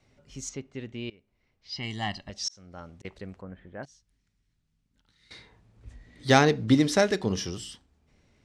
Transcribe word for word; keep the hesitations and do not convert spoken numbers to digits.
hissettirdiği şeyler açısından depremi konuşacağız. Yani bilimsel de konuşuruz.